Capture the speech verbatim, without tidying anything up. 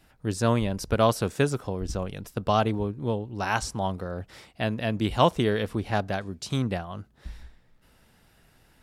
resilience, but also physical resilience. The body will, will last longer and, and be healthier if we have that routine down.